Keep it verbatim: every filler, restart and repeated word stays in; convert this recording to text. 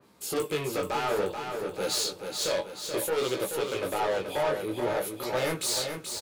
flipping the barrel with this. So, before we look at the flipping the barrel part, we do have clamps